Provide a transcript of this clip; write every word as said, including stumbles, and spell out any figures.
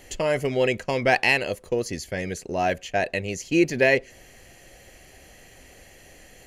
time for Morning Kombat and, of course, his famous live chat. And he's here today